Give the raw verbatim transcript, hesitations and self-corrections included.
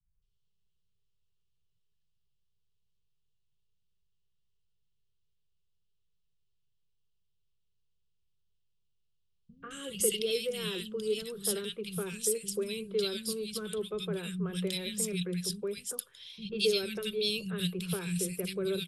Ah, sería ideal. Pudieran usar antifaces, pueden llevar su misma ropa para mantenerse en el presupuesto y llevar también antifaces de acuerdo al